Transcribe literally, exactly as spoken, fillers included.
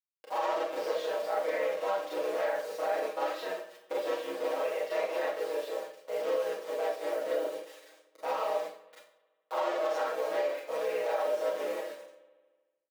All the positions are very important to their society function. It's just you can only take that position and do it to the best of your ability. Um, all of us aren't going to make forty-eight hours of it.